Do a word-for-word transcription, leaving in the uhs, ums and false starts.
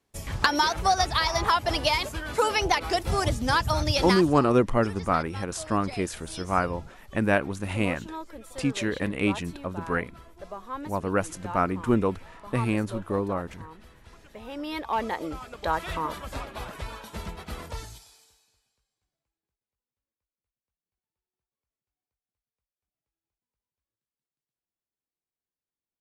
A mouthful is island hopping again, proving that good food is not only a Only one other part of the body had a strong case for survival, and that was the hand, teacher and agent of the brain. While the rest of the body dwindled, the hands would grow larger. Bahamian or Nothing dot com.